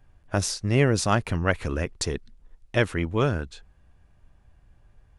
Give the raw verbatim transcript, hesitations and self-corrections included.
as near as I can recollect it, every word.